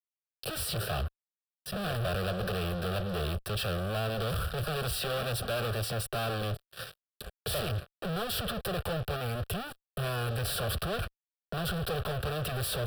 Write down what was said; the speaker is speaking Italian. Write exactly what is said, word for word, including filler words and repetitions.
Che si fa? Si va a fare l'upgrade, l'update, cioè mando una versione, spero che si installi. Sì, non su tutte le componenti eh, del software, non su tutte le componenti del software,